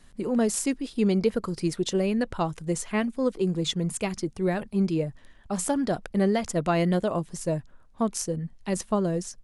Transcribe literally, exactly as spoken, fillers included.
The almost superhuman difficulties which lay in the path of this handful of Englishmen scattered throughout India are summed up in a letter by another officer, Hodson, as follows.